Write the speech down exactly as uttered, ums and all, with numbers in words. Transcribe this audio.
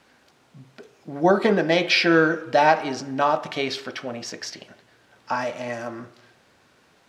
working to make sure that is not the case for twenty sixteen. I am